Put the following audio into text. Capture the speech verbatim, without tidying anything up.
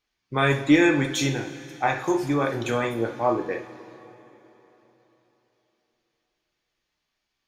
My dear Regina, I hope you are enjoying your holiday.